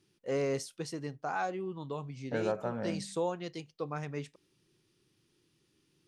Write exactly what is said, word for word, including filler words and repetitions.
é super sedentário, não dorme direito, Exatamente. tem insônia, tem que tomar remédio.